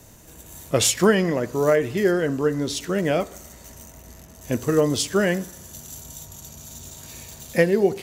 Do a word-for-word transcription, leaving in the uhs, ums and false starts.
a string like right here and bring the string up and put it on the string, and it will